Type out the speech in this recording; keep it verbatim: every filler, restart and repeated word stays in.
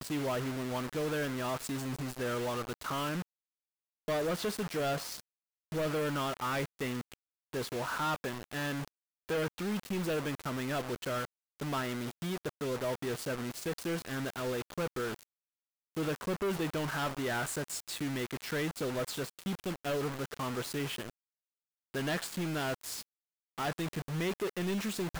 see why he wouldn't want to go there in the off season. He's there a lot of the time. But let's just address whether or not I think this will happen. And there are three teams that have been coming up, which are the Miami Heat, the Philadelphia seventy-sixers, and the L A Clippers. For the Clippers, they don't have the assets to make a trade, so let's just keep them out of the conversation. The next team that's, I think, could make it an interesting